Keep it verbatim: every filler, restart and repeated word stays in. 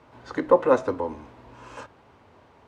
Es gibt auch Plasterbomben.